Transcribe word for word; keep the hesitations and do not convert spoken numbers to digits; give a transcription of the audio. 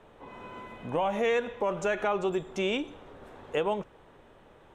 গ্রহের পর্যায়কাল যদি টি এবং